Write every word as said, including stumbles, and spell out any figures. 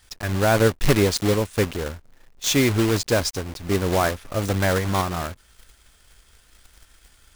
and rather piteous little figure, she who was destined to be the wife of the merry monarch.